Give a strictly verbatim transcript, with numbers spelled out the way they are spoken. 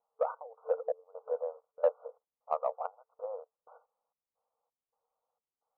Donald had only been in session on the last day.